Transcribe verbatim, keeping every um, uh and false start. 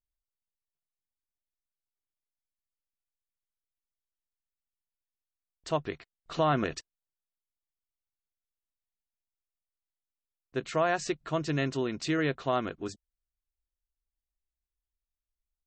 Topic: Climate. The Triassic continental interior climate was